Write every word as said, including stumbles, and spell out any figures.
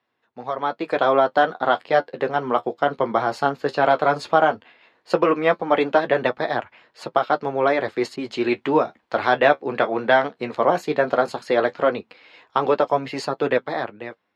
menghormati kedaulatan rakyat dengan melakukan pembahasan secara transparan. Sebelumnya, pemerintah dan D P R sepakat memulai revisi Jilid dua terhadap Undang-Undang Informasi dan Transaksi Elektronik. Anggota Komisi satu D P R,